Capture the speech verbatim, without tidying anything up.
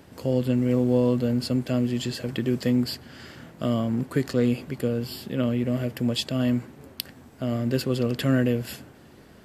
cold in real world, and sometimes you just have to do things um, quickly because you know you don't have too much time. Uh, this was an alternative